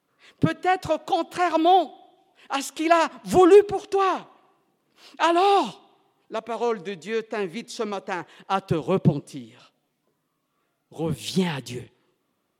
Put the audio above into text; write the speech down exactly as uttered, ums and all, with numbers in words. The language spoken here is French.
peut-être contrairement à ce qu'il a voulu pour toi. Alors, la parole de Dieu t'invite ce matin à te repentir. Reviens à Dieu.